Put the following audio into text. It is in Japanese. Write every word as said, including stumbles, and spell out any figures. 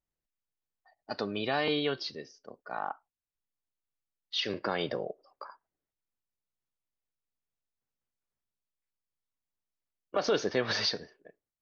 あと未来予知ですとか、瞬間移動とか。まあそうですね、テレポーテーションですね。